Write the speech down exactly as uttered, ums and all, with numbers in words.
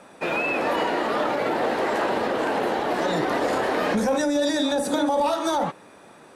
نخليهم يا ليل الناس كل مع بعضنا.